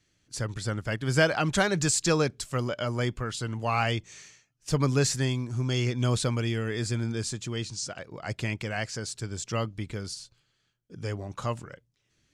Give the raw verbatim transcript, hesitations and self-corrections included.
seven percent effective. Is that, I'm trying to distill it for a layperson, why someone listening who may know somebody or isn't in this situation says, I, I can't get access to this drug because they won't cover it.